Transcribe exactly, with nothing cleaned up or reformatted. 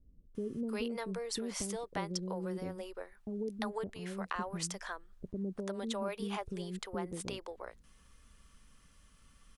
Great numbers were still bent over their labor, and would be for hours to come, but the majority had leave to wend stablewards.